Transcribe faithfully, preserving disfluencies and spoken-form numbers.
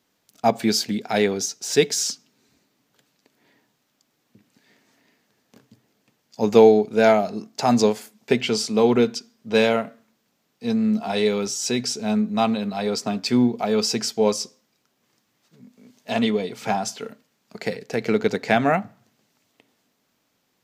obviously i O S six. Although there are tons of pictures loaded there in i O S six and none in i O S nine point two, i O S six was anyway faster. Okay, take a look at the camera.